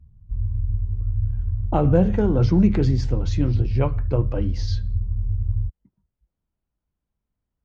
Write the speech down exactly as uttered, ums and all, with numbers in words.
Alberga les úniques instal·lacions de joc del país.